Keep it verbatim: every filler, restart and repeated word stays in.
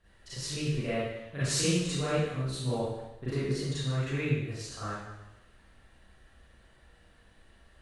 to sleep again, and seemed to wake once more, but it was into my dream this time.